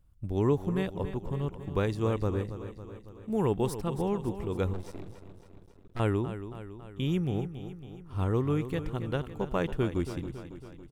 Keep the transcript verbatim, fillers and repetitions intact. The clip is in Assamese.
বৰষুণে অটোখনত কোবাই যোৱাৰ বাবে মোৰ অৱস্থা বৰ দুখ লগা হৈছিল আৰু ই মোক হাড়লৈকে ঠাণ্ডাত কঁপাই থৈ গৈছিল।